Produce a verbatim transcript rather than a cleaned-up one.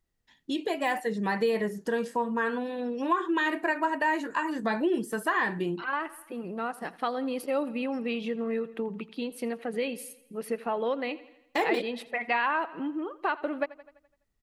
E pegar essas madeiras e transformar num, num armário para guardar as, as bagunças, sabe? Ah, sim. Nossa, falando nisso, eu vi um vídeo no YouTube que ensina a fazer isso. Você falou, né? É A mesmo. gente pegar, uhum, para aproveitar.